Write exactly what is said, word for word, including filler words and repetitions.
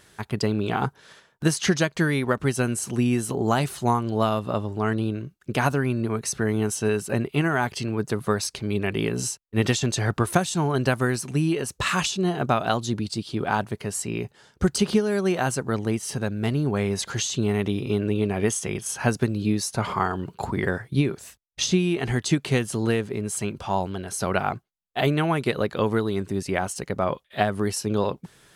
academia. This trajectory represents Lee's lifelong love of learning, gathering new experiences, and interacting with diverse communities. In addition to her professional endeavors, Lee is passionate about L G B T Q advocacy, particularly as it relates to the many ways Christianity in the United States has been used to harm queer youth. She and her two kids live in Saint Paul, Minnesota. I know I get like overly enthusiastic about every single